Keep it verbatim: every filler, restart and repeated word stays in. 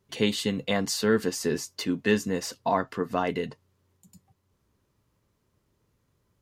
Education and services to business are provided.